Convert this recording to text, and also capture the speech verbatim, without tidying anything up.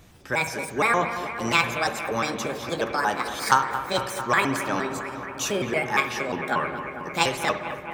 Press as well, and that's what's going to heat up our hot fixed rhinestones to the actual dough. Okay, so